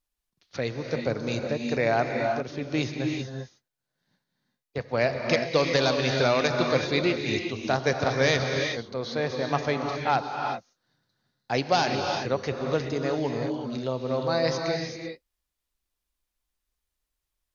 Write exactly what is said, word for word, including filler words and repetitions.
Facebook te permite crear un perfil business que pueda, que, donde el administrador es tu perfil y, y tú estás detrás de él. Entonces se llama Famous Ad. Hay varios, creo que Google tiene uno, y la broma es que